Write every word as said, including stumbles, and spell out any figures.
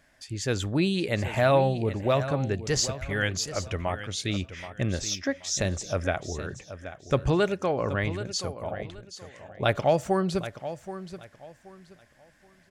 He says, we in hell would welcome the disappearance of democracy in the strict sense of that word, the political arrangement so-called. Like all forms of